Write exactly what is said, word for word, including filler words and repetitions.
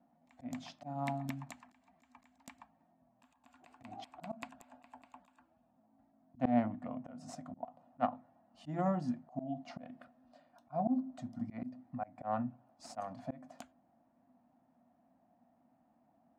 page down, page up. There we go, there's the second one. Now, here's a cool trick. I will duplicate my gun sound effect.